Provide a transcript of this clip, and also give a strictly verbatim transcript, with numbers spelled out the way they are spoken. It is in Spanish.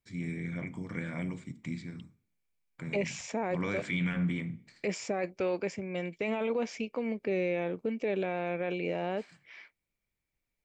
si es algo real o ficticio, que no lo Exacto, definan bien. exacto, que se inventen algo así como que algo entre la realidad